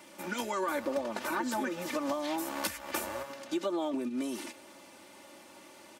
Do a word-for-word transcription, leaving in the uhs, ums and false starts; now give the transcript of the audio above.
I know where I belong. I know where you belong. You belong with me.